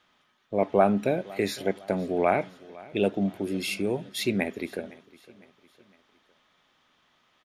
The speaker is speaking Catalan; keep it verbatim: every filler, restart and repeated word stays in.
La planta és rectangular i la composició simètrica.